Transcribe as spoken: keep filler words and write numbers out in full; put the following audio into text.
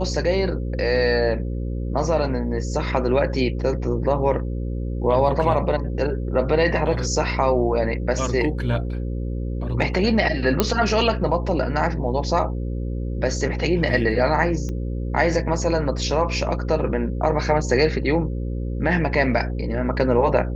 السجاير آه، نظرا ان الصحه دلوقتي ابتدت تتدهور. وهو ارجوك طبعا لا. ربنا ربنا يدي حضرتك أر- الصحه ويعني بس ارجوك لا. ارجوك لا. محتاجين نقلل. بص انا مش هقول لك نبطل لان انا عارف الموضوع صعب، بس محتاجين نقلل. حقيقي. يعني انا عايز عايزك مثلا ما تشربش اكتر من اربع خمس سجاير في اليوم، مهما كان بقى، يعني مهما كان الوضع.